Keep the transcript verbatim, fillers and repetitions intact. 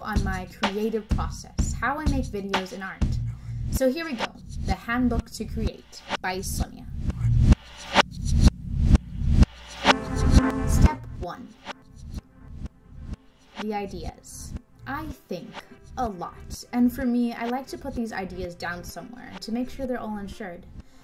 on my creative process, how I make videos and art. So here we go, The Handbook to Create by Sonia. Step one. The ideas. I think a lot, and for me, I like to put these ideas down somewhere to make sure they're all insured.